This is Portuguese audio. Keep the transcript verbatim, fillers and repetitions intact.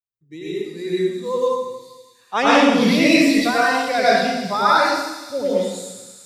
Beijo, a indulgência está em que a gente faz com isso.